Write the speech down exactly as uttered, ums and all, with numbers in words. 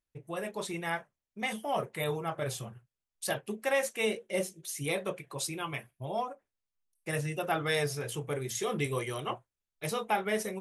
puede cocinar mejor que una persona. O sea, ¿tú crees que es cierto que cocina mejor, que necesita tal vez eh, supervisión? Digo yo, ¿no? Eso tal vez en